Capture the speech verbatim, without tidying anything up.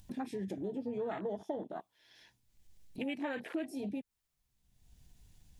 它是整个就是有点落后的，因为它的科技并